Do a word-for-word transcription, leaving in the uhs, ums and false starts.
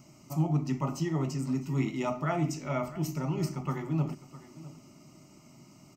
могут депортировать из Литвы и отправить в ту страну, из которой вы, например,